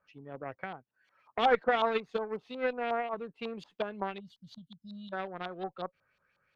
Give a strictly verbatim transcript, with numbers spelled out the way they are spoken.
gmail dot com. All right, Crowley. So we're seeing uh, other teams spend money. Specifically, uh, when I woke up